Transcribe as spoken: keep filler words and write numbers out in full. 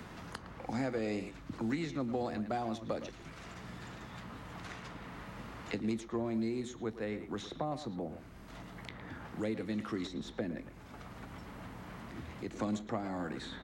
will have a reasonable and balanced budget. It meets growing needs with a responsible rate of increase in spending. It funds priorities.